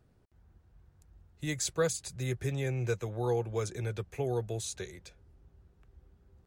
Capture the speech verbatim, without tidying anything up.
He expressed the opinion that the world was in a deplorable state.